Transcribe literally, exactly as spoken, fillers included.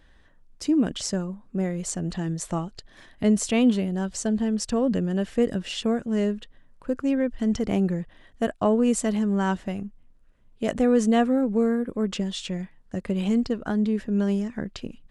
Too much so, Mary sometimes thought, and strangely enough sometimes told him in a fit of short-lived, quickly repented anger that always set him laughing. Yet there was never a word or gesture that could hint of undue familiarity